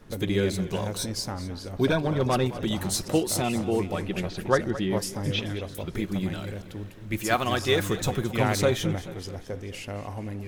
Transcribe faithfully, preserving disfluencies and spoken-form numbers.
videos and blogs. We don't want your money, but you can support Sounding Board by giving us a great review and share it with the people you know. If you have an idea for a topic of conversation,